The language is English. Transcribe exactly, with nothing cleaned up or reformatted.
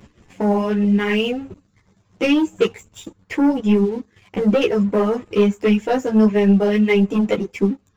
for nineteen sixty-two U, and date of birth is twenty-first of November nineteen thirty-two.